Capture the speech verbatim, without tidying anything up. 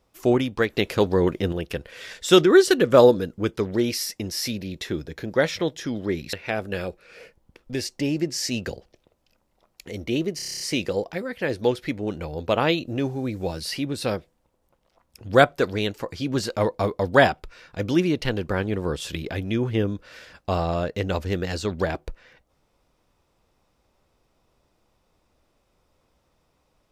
forty Breakneck Hill Road in Lincoln. So there is a development with the race in C D two, the Congressional two race. I have now this David Siegel. And David Siegel, I recognize most people wouldn't know him, but I knew who he was. He was a rep that ran for, he was a, a, a rep. I believe he attended Brown University. I knew him uh, and of him as a rep.